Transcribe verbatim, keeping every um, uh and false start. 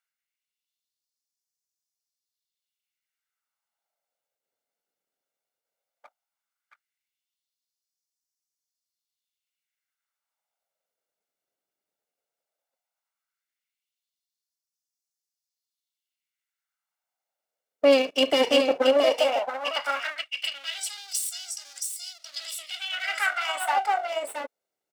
Mm, y te, y te ponen de que, mira, te vas a repetir, ¿cuáles son los síntomas? Siento que me siento dolor de cabeza, cabeza.